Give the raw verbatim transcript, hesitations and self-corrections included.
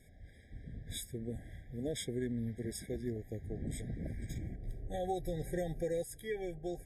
чтобы в наше время не происходило такого же. А вот он, храм Параскевы в Балхашире.